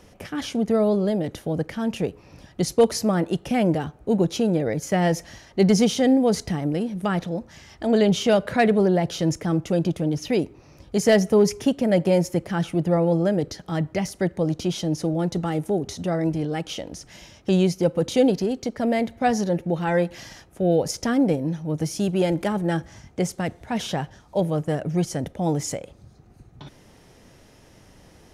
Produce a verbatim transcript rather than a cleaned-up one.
cash withdrawal limit for the country. The spokesman Ikenga Ugochinyere says the decision was timely, vital, and will ensure credible elections come twenty twenty-three. He says those kicking against the cash withdrawal limit are desperate politicians who want to buy votes during the elections. He used the opportunity to commend President Buhari for standing with the C B N governor despite pressure over the recent policy.